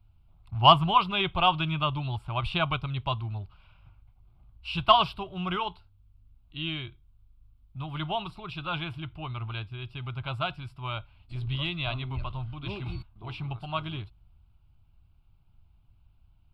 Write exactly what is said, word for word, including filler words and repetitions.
Возможно, и правда не додумался. Вообще об этом не подумал. Считал, что умрет. И... Ну, в любом случае, даже если помер, блядь, эти бы доказательства избиения, они бы потом в будущем очень бы помогли.